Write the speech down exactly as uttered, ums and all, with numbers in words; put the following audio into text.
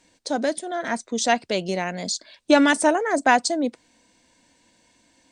تا بتونن از پوشک بگیرنش، یا مثلا از بچه می